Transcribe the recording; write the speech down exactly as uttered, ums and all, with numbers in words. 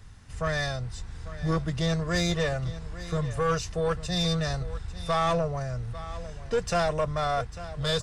friends. We'll begin reading from verse fourteen and following. The title of my message